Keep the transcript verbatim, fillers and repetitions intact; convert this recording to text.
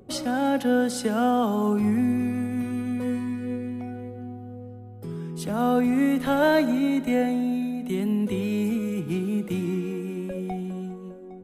下着小雨，小雨它一点一点滴滴